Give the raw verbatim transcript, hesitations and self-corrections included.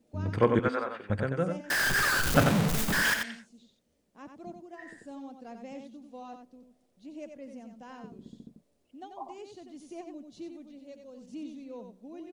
متربي مثلا في المكان ده. A procuração, através do voto, de representá-los, não deixa de ser motivo de regozijo e orgulho